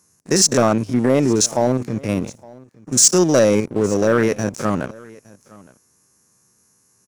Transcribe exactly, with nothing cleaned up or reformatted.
This done, he ran to his fallen companion, who still lay where the lariat had thrown him.